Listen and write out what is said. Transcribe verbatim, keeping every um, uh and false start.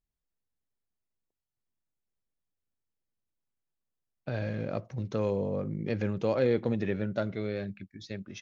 Eh, appunto è venuto, eh, come dire, è venuto anche, anche più semplice.